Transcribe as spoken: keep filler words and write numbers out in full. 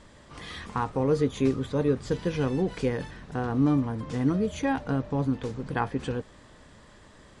A polazeći u stvari od crteža Luke M. Mladenovića, poznatog grafičara